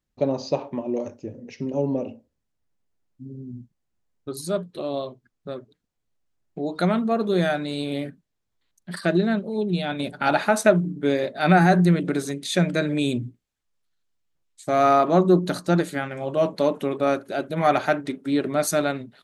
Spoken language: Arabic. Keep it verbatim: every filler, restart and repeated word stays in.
كان على الصح مع الوقت يعني، مش من أول مرة. مم. بالظبط اه بالظبط. وكمان برضو يعني خلينا نقول يعني على حسب انا هقدم البرزنتيشن ده لمين، فبرضه بتختلف يعني. موضوع التوتر ده تقدمه على حد كبير مثلا